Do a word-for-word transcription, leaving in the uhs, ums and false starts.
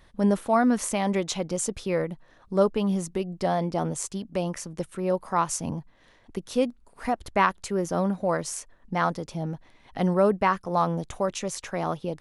When the form of Sandridge had disappeared, loping his big dun down the steep banks of the Frio crossing, the kid crept back to his own horse, mounted him, and rode back along the tortuous trail he had